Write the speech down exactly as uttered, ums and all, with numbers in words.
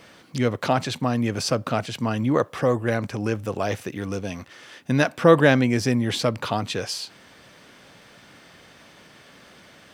You have a conscious mind, you have a subconscious mind. You are programmed to live the life that you're living. And that programming is in your subconscious.